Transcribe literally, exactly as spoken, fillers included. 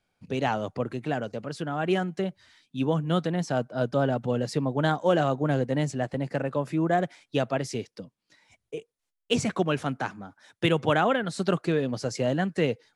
esperados, porque claro, te aparece una variante y vos no tenés a, a toda la población vacunada, o las vacunas que tenés las tenés que reconfigurar y aparece esto. Eh, ese es como el fantasma, pero por ahora nosotros ¿qué vemos hacia adelante?